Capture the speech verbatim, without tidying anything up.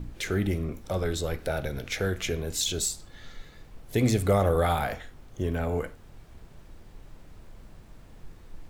treating others like that in the church, and it's just, things have gone awry, you know.